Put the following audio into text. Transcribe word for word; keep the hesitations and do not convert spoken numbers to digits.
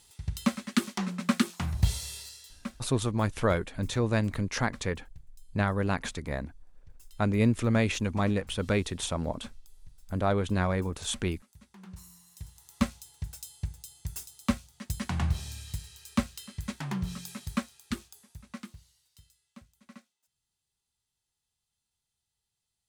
Muscles of my throat, until then contracted, now relaxed again, and the inflammation of my lips abated somewhat, and I was now able to speak.